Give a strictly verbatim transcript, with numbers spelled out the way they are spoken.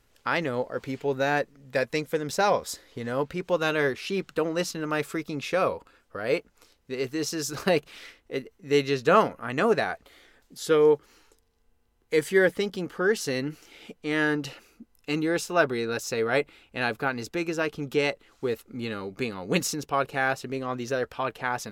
I know are people that, that think for themselves. You know, people that are sheep don't listen to my freaking show, right? This is like, it, they just don't. I know that. So if you're a thinking person and and you're a celebrity, let's say, right? And I've gotten as big as I can get with, you know, being on Winston's podcast and being on these other podcasts, and